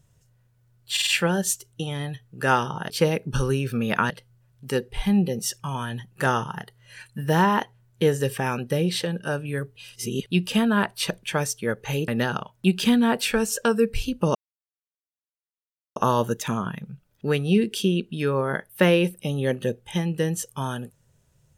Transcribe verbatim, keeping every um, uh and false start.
Trust in God. Check, believe me, I dependence on God. That is the foundation of your, see, you cannot ch- trust your pay. I know. You cannot trust other people all the time. When you keep your faith and your dependence on